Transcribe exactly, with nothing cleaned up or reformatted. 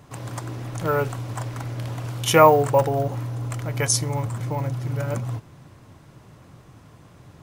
Or a gel bubble, I guess you want, if you want to do that.